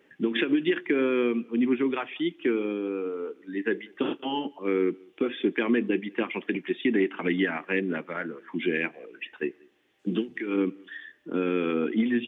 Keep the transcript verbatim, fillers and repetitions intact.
Donc ça veut dire qu'au niveau géographique, euh, les habitants euh, peuvent se permettre d'habiter à Argentré-du-Plessis et d'aller travailler à Rennes, Laval, Fougères, Vitré. Donc euh, euh, ils